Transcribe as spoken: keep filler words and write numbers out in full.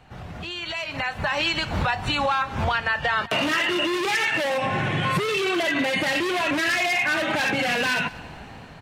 Ile inastahili kupatiwa mwanadamu. Na ndugu yako si yule mmezaliwa naye au kabila lako.